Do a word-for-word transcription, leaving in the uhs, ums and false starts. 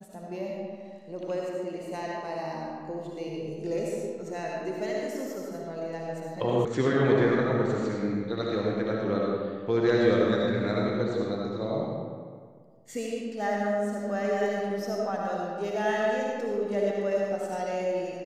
También lo puedes utilizar para coach de inglés, o sea, diferentes usos en realidad las agendas. Oh, sí, porque como tiene una conversación relativamente natural, ¿podría ayudarme a entrenar a mi personal de trabajo? Sí, claro, se puede ayudar incluso cuando llega alguien, tú ya le puedes pasar el